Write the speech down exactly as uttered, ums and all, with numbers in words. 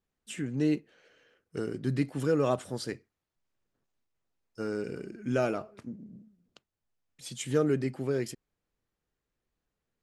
tu venais euh, de découvrir le rap français, euh, là, là, si tu viens de le découvrir, et cetera